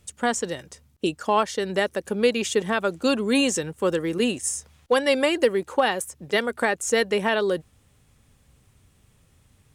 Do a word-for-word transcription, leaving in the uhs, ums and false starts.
precedent. He cautioned that the committee should have a good reason for the release. When they made the request, Democrats said they had a legitimate